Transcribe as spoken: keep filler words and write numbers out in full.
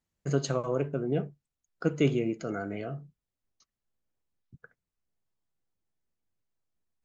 그래서 제가 그랬거든요. 그때 기억이 또 나네요.